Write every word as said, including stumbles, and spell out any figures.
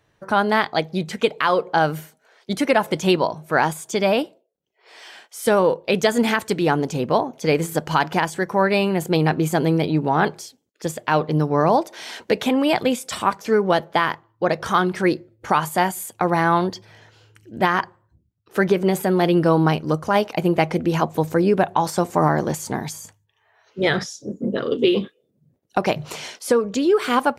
on that. Like you took it out of, you took it off the table for us today. So it doesn't have to be on the table today. This is a podcast recording. This may not be something that you want just out in the world, but can we at least talk through what that, what a concrete process around that forgiveness and letting go might look like? I think that could be helpful for you, but also for our listeners. Yes, I think that would be. Okay. So do you have a